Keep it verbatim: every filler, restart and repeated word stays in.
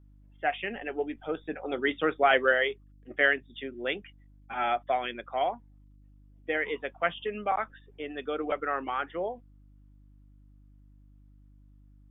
session, and it will be posted on the Resource Library and Fair Institute link uh, following the call. There is a question box in the GoToWebinar module